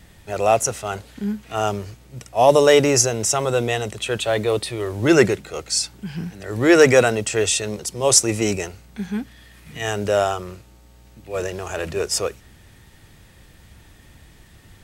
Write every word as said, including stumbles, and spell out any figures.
We had lots of fun. Mm-hmm. um, all the ladies and some of the men at the church I go to are really good cooks. Mm-hmm. And they're really good on nutrition. It's mostly vegan. Mm-hmm. And um, boy, they know how to do it. So